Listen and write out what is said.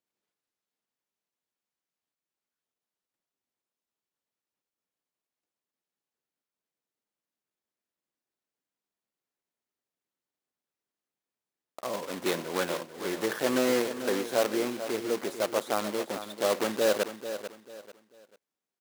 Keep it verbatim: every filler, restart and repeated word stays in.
Oh, entiendo. Bueno, eh, déjeme revisar bien qué es lo que está pasando con su estado de cuenta de repente.